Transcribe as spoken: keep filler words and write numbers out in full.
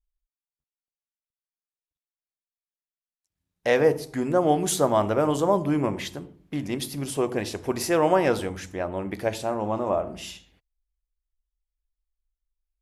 Evet, gündem olmuş zamanda ben o zaman duymamıştım. Bildiğimiz Timur Soykan işte polisiye roman yazıyormuş bir yandan. Onun birkaç tane romanı varmış.